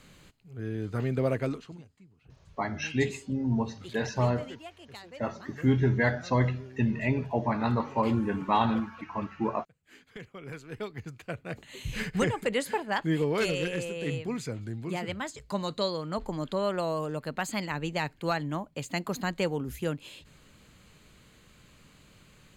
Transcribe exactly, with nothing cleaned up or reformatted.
Eh, también de Baracaldo. Son muy activos. Eh. Beim Schlichten muss deshalb das geführte Werkzeug in eng aufeinanderfolgenden Bahnen die Kontur ab. Pero les veo que están aquí. Bueno, pero es verdad. Digo, bueno, que este te impulsan, te impulsan. Y además, como todo, ¿no? Como todo lo, lo que pasa en la vida actual, ¿no? Está en constante evolución.